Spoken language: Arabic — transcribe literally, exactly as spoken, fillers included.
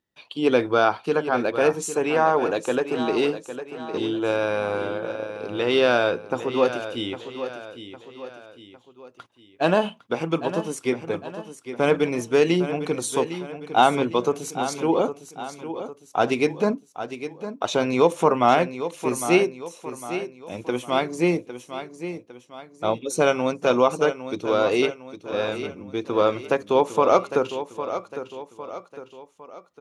احكي لك بقى احكي لك عن الأكلات السريعة والأكلات اللي إيه ال- اللي هي تاخد وقت كتير. أنا بحب البطاطس جدا، فأنا بالنسبة لي ممكن الصبح أعمل بطاطس مسلوقة عادي جدا عشان يوفر معاك في الزيت. يعني أنت مش معاك زيت، أو مثلا وأنت لوحدك بتبقى إيه، آم، بتبقى محتاج توفر أكتر.